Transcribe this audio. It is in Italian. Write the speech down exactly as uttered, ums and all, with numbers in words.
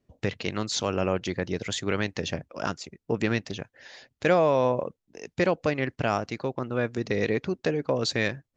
perché non so la logica dietro, sicuramente c'è, anzi, ovviamente c'è, però, però poi nel pratico, quando vai a vedere tutte le cose